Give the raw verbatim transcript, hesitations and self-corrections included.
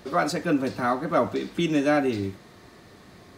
Các bạn sẽ cần phải tháo cái bảo vệ pin này ra để